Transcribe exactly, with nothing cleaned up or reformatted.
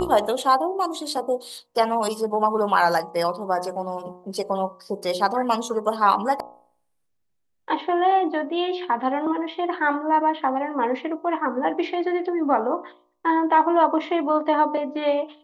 হয়তো সাধারণ মানুষের সাথে কেন এই যে বোমাগুলো মারা লাগবে, অথবা যে কোনো যে কোনো ক্ষেত্রে সাধারণ মানুষের উপর হামলা। আসলে যদি এই সাধারণ মানুষের হামলা বা সাধারণ মানুষের উপর হামলার বিষয়ে যদি তুমি বলো, আহ, তাহলে অবশ্যই বলতে হবে যে